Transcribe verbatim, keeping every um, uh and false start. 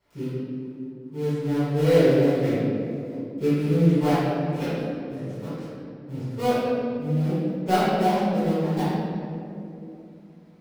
He was now very angry. He used what? Kick his foot. His foot, you know, got down to the mat.